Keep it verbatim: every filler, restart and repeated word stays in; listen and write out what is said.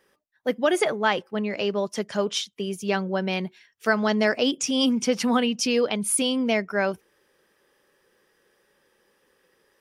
Like, what is it like when you're able to coach these young women from when they're eighteen to twenty-two and seeing their growth?